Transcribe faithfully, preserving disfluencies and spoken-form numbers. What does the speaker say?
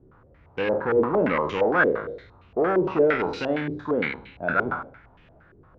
They are called windows or layers. All share the same screen and